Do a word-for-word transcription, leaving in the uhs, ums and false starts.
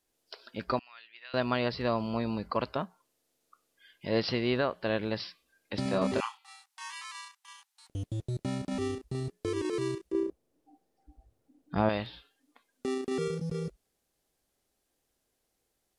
Y como el video de Mario ha sido muy muy corto, he decidido traerles este otro. A ver.